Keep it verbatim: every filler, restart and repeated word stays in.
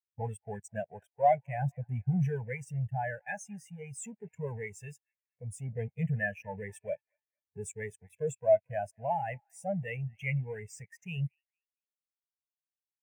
Motorsports Network's broadcast of the Hoosier Racing Tire S C C A Super Tour races from Sebring International Raceway. This race was first broadcast live Sunday, January sixteenth.